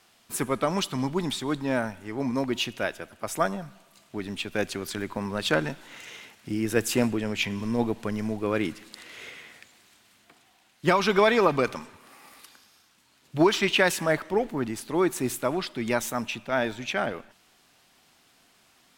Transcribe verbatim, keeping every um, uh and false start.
Потому что мы будем сегодня его много читать, это послание. Будем читать его целиком в начале, и затем будем очень много по нему говорить. Я уже говорил об этом. Большая часть моих проповедей строится из того, что я сам читаю, изучаю.